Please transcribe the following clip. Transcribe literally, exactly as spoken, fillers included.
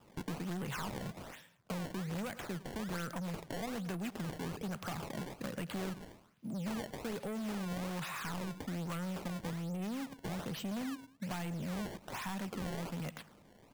really howl. And you actually trigger almost all of the weaknesses in a process, right? Like you, you actually only know how to learn something new as a human by categorizing it